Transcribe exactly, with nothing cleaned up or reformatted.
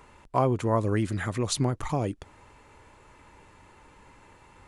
I would rather even have lost my pipe.